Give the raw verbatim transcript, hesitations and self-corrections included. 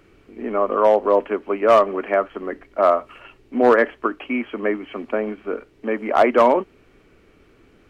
you know, they're all relatively young, would have some uh, more expertise and maybe some things that maybe I don't.